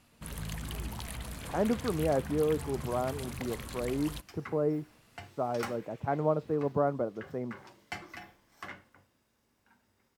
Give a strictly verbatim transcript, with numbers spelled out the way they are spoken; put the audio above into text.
Kind of for me, I feel like LeBron would be afraid to play side. Like, I kind of want to say LeBron, but at the same